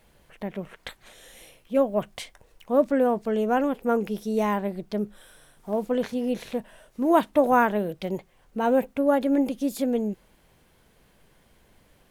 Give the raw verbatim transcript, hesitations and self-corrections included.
Jogot hopefully hopefully vanut mankiki yaaragtam hopefully sigillu muattuqaaragtan mamattuatiman tikisiman